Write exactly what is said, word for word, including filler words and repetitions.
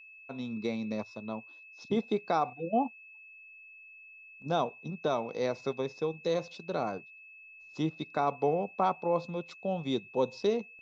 ninguém nessa, não. Se ficar bom, não. Então, essa vai ser um test drive. Se ficar bom, para a próxima eu te convido. Pode ser?